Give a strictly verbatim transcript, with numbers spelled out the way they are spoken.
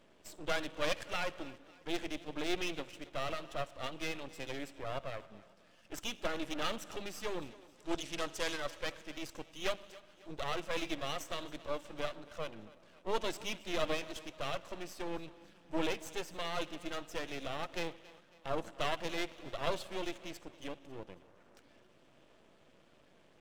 und eine Projektleitung, welche die Probleme in der Spitallandschaft angehen und seriös bearbeiten. Es gibt eine Finanzkommission, wo die finanziellen Aspekte diskutiert und allfällige Maßnahmen getroffen werden können. Oder es gibt die erwähnte Spitalkommission, wo letztes Mal die finanzielle Lage auch dargelegt und ausführlich diskutiert wurde.